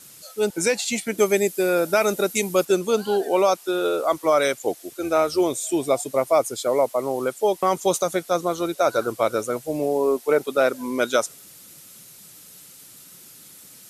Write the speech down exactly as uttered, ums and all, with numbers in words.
În zece cincisprezece minute a venit, dar între timp bătând vântul, a luat amploare focul. Când a ajuns sus la suprafață și au luat panourile foc, am fost afectați majoritatea din partea asta, că fumul, curentul de aer mergea